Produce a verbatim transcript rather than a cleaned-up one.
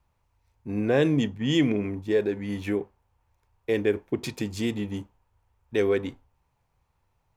nandi bimum jeeɗaɓijo e nder potite jeeɗiɗi ɗe waɗi.